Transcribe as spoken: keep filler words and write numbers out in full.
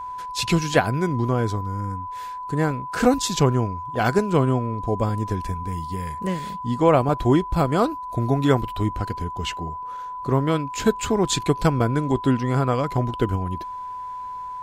지켜주지 않는 문화에서는 그냥 크런치 전용, 야근 전용 법안이 될 텐데 이게 네. 이걸 아마 도입하면 공공기관부터 도입하게 될 것이고 그러면 최초로 직격탄 맞는 곳들 중에 하나가 경북대 병원이 돼.